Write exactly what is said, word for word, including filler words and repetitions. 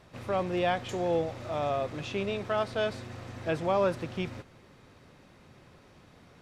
from the actual uh, machining process, as well as to keep